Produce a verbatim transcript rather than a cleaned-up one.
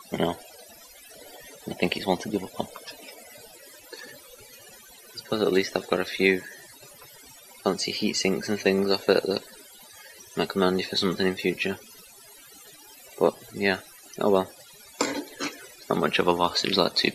You know, I think he's one to give up on. I suppose at least I've got a few fancy heat sinks and things off it that might come handy for something in future. But yeah, oh well. It's not much of a loss, it was like two